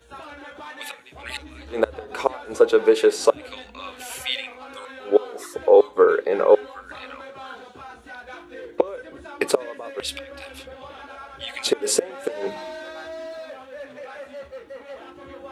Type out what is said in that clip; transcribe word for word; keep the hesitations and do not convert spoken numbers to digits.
That they're caught in such a vicious cycle of feeding the wolf over and over and over. But it's all about perspective. You can say the same thing